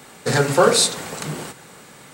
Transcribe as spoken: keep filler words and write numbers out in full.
him first.